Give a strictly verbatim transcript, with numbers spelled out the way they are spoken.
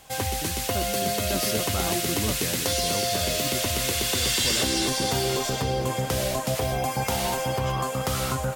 Just sit back and look at it and say, okay.